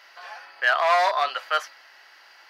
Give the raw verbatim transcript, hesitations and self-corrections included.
They're all on the first